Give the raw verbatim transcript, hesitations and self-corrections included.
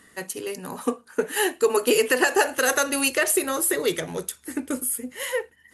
a Chile no, como que tratan, tratan de ubicarse y no se ubican mucho. Entonces,